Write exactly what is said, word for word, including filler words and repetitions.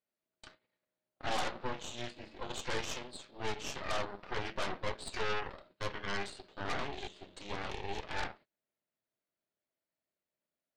Uh, I'm going to use these illustrations, which uh, were created by Webster Veterinary Supply. It's a D I A app.